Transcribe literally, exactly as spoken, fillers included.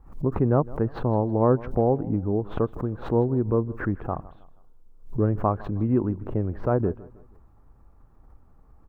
Looking up, they saw a large bald eagle circling slowly above the treetops. Running Fox immediately became excited.